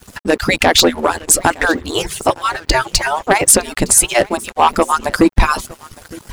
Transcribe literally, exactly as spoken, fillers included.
the creek actually runs underneath a lot of downtown, right? So you can see it when you walk along the creek path.